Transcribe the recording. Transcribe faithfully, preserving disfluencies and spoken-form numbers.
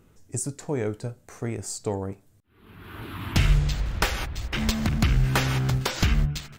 is the Toyota Prius story.